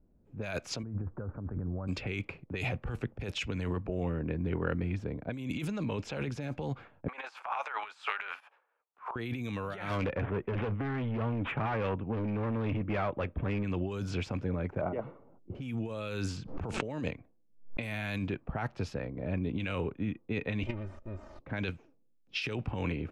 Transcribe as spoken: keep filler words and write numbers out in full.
that somebody just does something in one take. They had perfect pitch when they were born and they were amazing. I mean, even the Mozart example, I mean, his father was sort of parading him around yeah. as, a, as a very young child when normally he'd be out like playing in the woods or something like that. Yeah. He was performing and practicing, and, you know, and he was this kind of show pony